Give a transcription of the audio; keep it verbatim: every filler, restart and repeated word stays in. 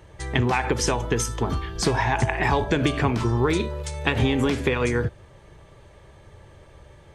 and lack of self-discipline. So ha- help them become great at handling failure.